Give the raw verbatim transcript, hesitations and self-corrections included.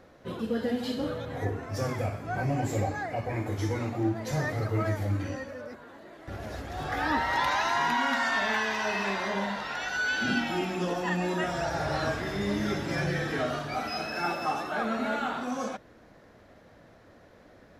व्यक्तिगत जीव जानता पान मसला आपण को जीवन को छाड़ कर देथांती